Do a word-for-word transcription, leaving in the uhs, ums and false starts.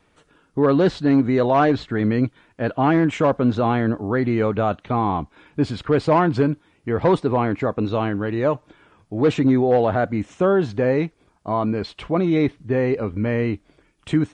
who are listening via live streaming at iron sharpens iron radio dot com. This is Chris Arnzen, your host of Iron Sharpens Iron Radio, wishing you all a happy Thursday on this twenty-eighth day of May, two